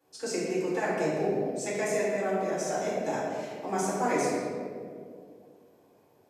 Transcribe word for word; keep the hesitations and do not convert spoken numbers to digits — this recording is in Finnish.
Koska sitten niin tärkeä puhua sekä siellä terapiassa että omassa parisuhteessa.